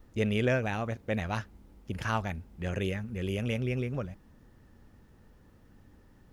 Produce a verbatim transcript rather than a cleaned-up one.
เย็นนี้เลิกแล้วไปไปไหนวะกินข้าวกันเดี๋ยวเลี้ยงเดี๋ยวเลี้ยงเลี้ยงเลี้ยงเลี้ยงหมดเลย